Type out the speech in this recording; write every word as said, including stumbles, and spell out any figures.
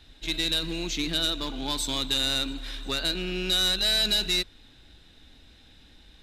نجد له شهابا رصدا وأنا لا ندري